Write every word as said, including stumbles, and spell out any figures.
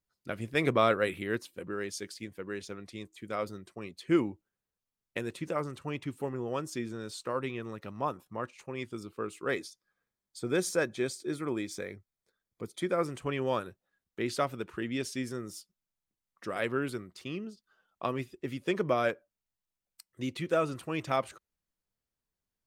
Now, if you think about it right here, it's February sixteenth, February seventeenth, two thousand twenty-two. And the two thousand twenty-two Formula One season is starting in like a month. March twentieth is the first race. So this set just is releasing. But it's two thousand twenty-one, based off of the previous season's drivers and teams. Um, if, if you think about it, the two thousand twenty Topps